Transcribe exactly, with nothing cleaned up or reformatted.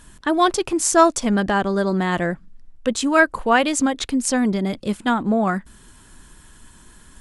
I want to consult him about a little matter, but you are quite as much concerned in it, if not more.